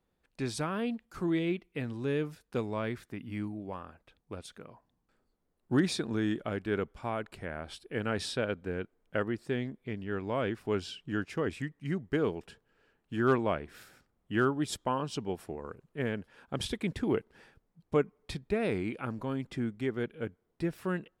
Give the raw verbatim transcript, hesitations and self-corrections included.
Design, create, and live the life that you want. Let's go. Recently, I did a podcast, and I said that everything in your life was your choice. You you built your life. You're responsible for it, and I'm sticking to it. But today, I'm going to give it a different